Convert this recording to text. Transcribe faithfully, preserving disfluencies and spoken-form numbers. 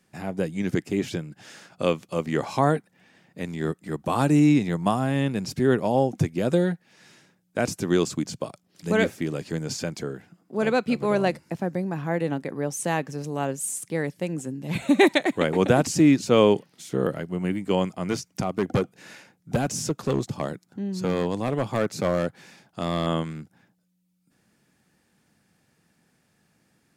have that unification of of your heart and your your body and your mind and spirit all together, that's the real sweet spot. Then what you are, feel like you're in the center. What of, about people who are like, if I bring my heart in, I'll get real sad because there's a lot of scary things in there. Right. Well, that's see. So sure, I, we maybe go on on this topic, but that's a closed heart. Mm-hmm. So a lot of our hearts are. Um,